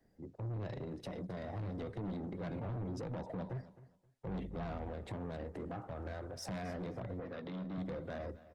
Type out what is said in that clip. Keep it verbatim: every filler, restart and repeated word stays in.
Có lại chạy về hay là nhiều cái nhìn gần quá mình dễ bỏ cuộc á. Công việc Lào mà trong này từ Bắc vào Nam nó xa như vậy, vậy là đi đi về về